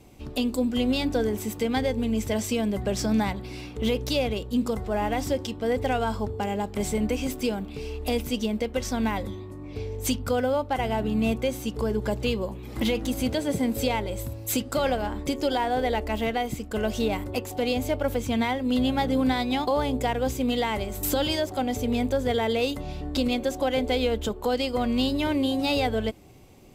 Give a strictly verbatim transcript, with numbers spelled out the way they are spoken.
En cumplimiento del sistema de administración de personal, requiere incorporar a su equipo de trabajo para la presente gestión el siguiente personal: psicólogo para gabinete psicoeducativo. Requisitos esenciales: psicóloga, titulado de la carrera de psicología, experiencia profesional mínima de un año o en cargos similares, sólidos conocimientos de la ley quinientos cuarenta y ocho, Código Niño, Niña y Adolescente.